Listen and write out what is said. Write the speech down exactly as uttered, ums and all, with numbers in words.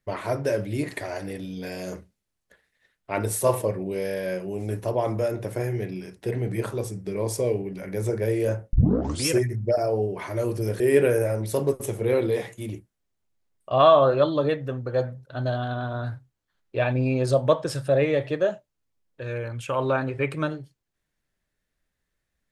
مع حد قبليك عن ال عن السفر و... وان طبعا بقى انت فاهم الترم بيخلص الدراسة والاجازة جاية والصيف أخيرا. بقى وحلاوته ده خير يعني مظبط سفرية ولا ايه احكي لي. آه يلا جدا بجد أنا يعني ظبطت سفرية كده. آه إن شاء الله يعني تكمل.